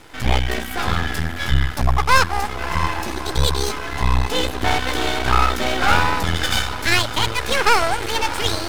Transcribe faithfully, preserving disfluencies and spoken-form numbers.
I pecked a few holes in a tree.